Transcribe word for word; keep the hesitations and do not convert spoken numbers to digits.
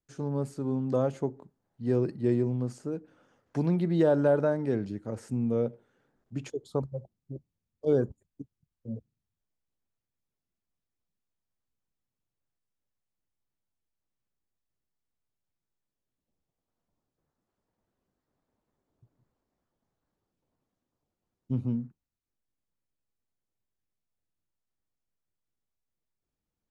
konuşulması, bunun daha çok ya- yayılması bunun gibi yerlerden gelecek aslında. Birçok sanat. Evet. Hı hı.